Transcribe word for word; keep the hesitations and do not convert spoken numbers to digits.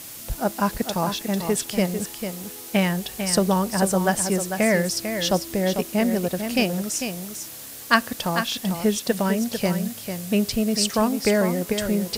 of Akatosh and his kin, and, so long as Alessia's heirs shall bear the amulet of kings, Akatosh and his divine kin maintain a strong barrier between